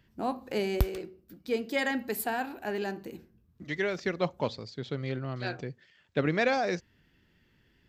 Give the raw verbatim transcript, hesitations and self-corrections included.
¿no? Eh, quien quiera empezar, adelante. Yo quiero decir dos cosas. Yo soy Miguel nuevamente. Claro. La primera es